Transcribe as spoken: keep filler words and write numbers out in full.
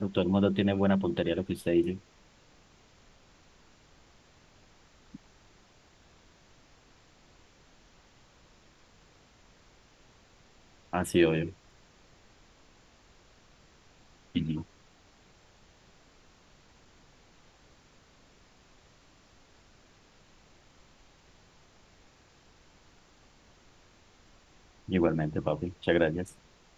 No todo el mundo tiene buena puntería, lo que usted dice. Así, obvio. Ujú. Igualmente, papi. Muchas gracias.